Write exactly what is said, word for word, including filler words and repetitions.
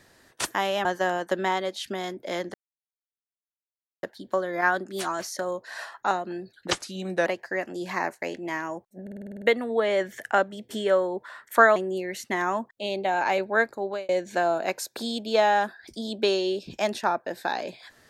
I am the the management and the people around me also, um the team that I currently have right now. Been with a B P O for nine years now, and uh, I work with uh, Expedia, eBay, and Shopify.